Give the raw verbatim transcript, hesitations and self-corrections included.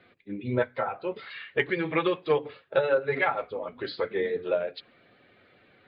in mercato, e quindi un prodotto eh, legato a questa che è la